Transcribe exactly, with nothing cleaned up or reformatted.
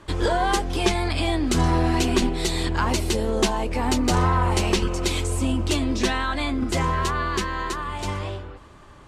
Looking in mine, I feel like I might sink and drown and die.